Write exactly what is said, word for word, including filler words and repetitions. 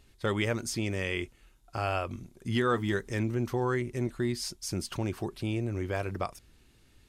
Sorry, we haven't seen a um, year-over-year inventory increase since twenty fourteen, and we've added about